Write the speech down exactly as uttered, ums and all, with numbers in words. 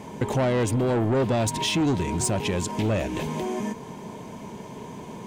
requires more robust shielding such as lead.